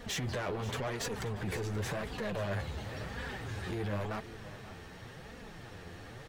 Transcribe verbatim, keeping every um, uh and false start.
shoot that one twice, I think, because of the fact that uh, it uh, not